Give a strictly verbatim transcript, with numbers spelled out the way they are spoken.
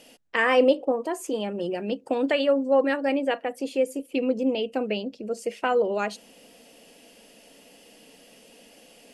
Ai, me conta sim, amiga. Me conta e eu vou me organizar para assistir esse filme de Ney também que você falou. Acho